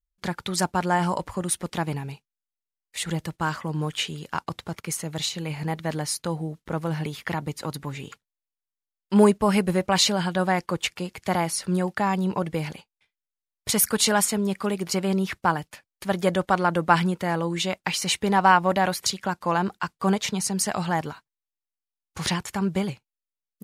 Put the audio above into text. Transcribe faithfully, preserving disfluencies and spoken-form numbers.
traktu zapadlého obchodu s potravinami. Všude to páchlo močí a odpadky se vršily hned vedle stohů provlhlých krabic od zboží. Můj pohyb vyplašil hladové kočky, které s mňoukáním odběhly. Přeskočila jsem několik dřevěných palet, tvrdě dopadla do bahnité louže, až se špinavá voda rozstříkla kolem a konečně jsem se ohlédla. Pořád tam byli.